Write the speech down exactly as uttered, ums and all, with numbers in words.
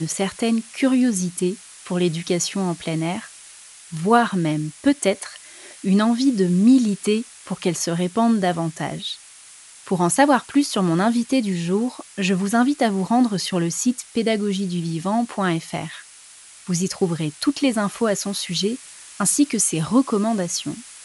de certaines curiosités pour l'éducation en plein air, voire même peut-être une envie de militer pour qu'elle se répande davantage. Pour en savoir plus sur mon invité du jour, je vous invite à vous rendre sur le site pédagogie du vivant point f r. Vous y trouverez toutes les infos à son sujet, ainsi que ses recommandations.